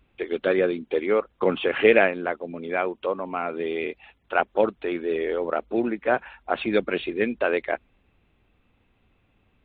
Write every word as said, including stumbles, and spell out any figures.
secretaria de Interior, consejera en la Comunidad Autónoma de Transporte y de Obras Públicas, ha sido presidenta de